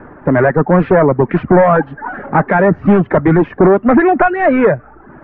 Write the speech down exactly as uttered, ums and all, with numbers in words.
A meleca congela, a boca explode, a cara é cinza, o cabelo é escroto, mas ele não tá nem aí.